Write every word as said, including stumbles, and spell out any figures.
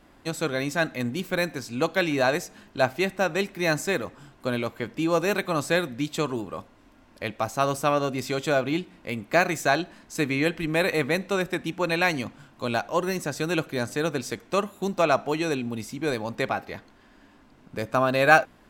se organizan en diferentes localidades la fiesta del criancero, con el objetivo de reconocer dicho rubro. El pasado sábado dieciocho de abril, en Carrizal, se vivió el primer evento de este tipo en el año, con la organización de los crianceros del sector junto al apoyo del municipio de Montepatria. De esta manera,